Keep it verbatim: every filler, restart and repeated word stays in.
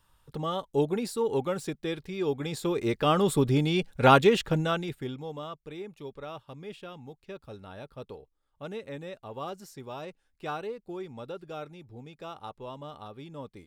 માં ઓગણીસો ઓગણસિત્તેરથી ઓગણીસો એકાણું સુધીની રાજેશ ખન્નાની ફિલ્મોમાં પ્રેમ ચોપરા હંમેશા મુખ્ય ખલનાયક હતો અને એને અવાઝ સિવાય ક્યારેય કોઈ મદદગારની ભૂમિકા આપવામાં આવી નહોતી.